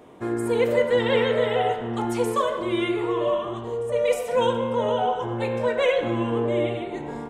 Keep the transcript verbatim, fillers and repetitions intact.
Sei fedele a te son io, se mi strappo ai tuoi bellumi,